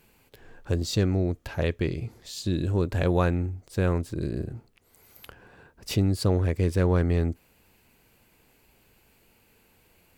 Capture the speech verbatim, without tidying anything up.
很羡慕台北市或者台湾这样子轻松，还可以在外面